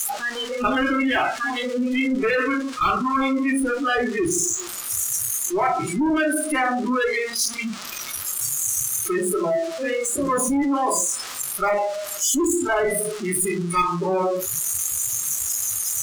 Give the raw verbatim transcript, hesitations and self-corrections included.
Hallelujah. Hallelujah. There will unknowingly like this. What humans can do against me. Praise the Lord. Praise the Lord. He knows that his life is in control.